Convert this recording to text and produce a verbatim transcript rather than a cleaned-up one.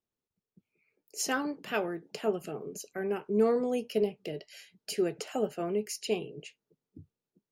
Sound-powered telephones are not normally connected to a telephone exchange.